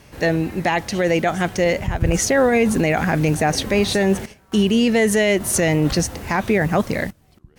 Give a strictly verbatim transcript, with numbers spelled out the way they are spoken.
them back to where they don't have to have any steroids and they don't have any exacerbations, E D visits, and just happier and healthier.